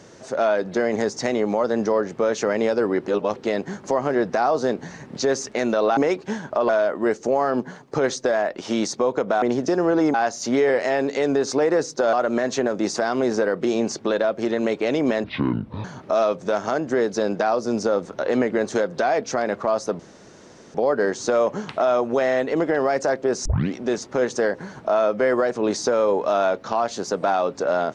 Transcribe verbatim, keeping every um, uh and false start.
Uh, during his tenure, more than George Bush or any other Republican, four hundred thousand just in the last make a reform push that he spoke about. I mean, he didn't really last year, and in this latest uh, lot of mention of these families that are being split up, he didn't make any mention of the hundreds and thousands of immigrants who have died trying to cross the border. So uh, when immigrant rights activists this push, they're uh, very rightfully so uh, cautious about uh,